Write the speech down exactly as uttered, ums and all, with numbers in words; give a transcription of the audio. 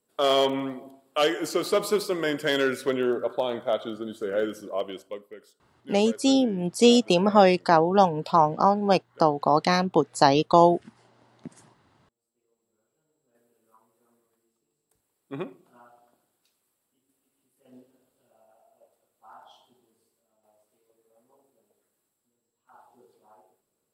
Um, I, so subsystem maintainers, when you're applying patches and you say, hey, this is obvious bug fix. 你知唔知點去九龍塘安域道嗰間缽仔糕？ Mm-hmm.